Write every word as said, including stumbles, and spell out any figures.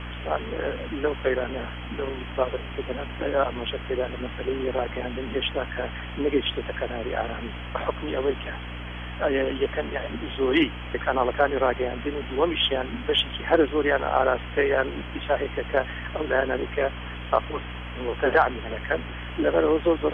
عن لو قيرانا لو صادر كنا مشكلة المسألة راجع عند الاشتاك نجيش تتكراري عن حكم أولك يكن يعني زوري كان على كان راجع عند دومش يعني بس هذا زوري أنا على استيان بشاهك ك أو لا أنا بك أقول وتدعم هذا كان لما هو زور